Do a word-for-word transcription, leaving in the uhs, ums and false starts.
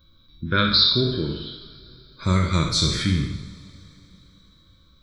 Bergskopos. Har Hatzafim.